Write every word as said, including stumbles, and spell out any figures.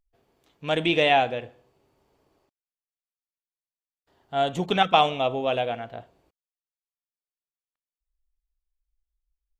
मर भी गया अगर, झुक ना पाऊंगा, वो वाला गाना था।